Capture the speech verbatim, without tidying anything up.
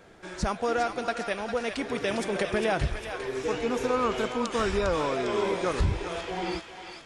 Se van a poder dar cuenta que tenemos buen equipo y tenemos con qué pelear. ¿Por qué no se logran los tres puntos el día de hoy, Jordan?